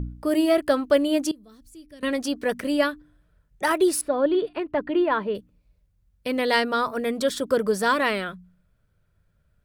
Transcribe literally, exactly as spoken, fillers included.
Courier कंपनीअ जी वापसी करण जी प्रक्रिया ॾाढी सवली ऐं तकिड़ी आहे। इन लाइ मां उन्हनि जो शुक्रगुज़ार आहियां।